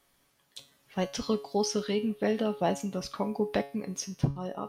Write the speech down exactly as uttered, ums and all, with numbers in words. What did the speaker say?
Weitere große Regenwälder weisen das Kongo-Becken in Zentralafrika